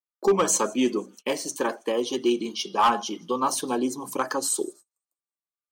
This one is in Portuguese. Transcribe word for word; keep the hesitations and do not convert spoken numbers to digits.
Como é sabido, essa estratégia de identidade do nacionalismo fracassou.